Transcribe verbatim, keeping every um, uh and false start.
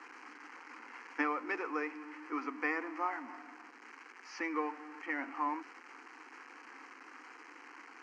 Now, admittedly, it was a bad environment. Single-parent home.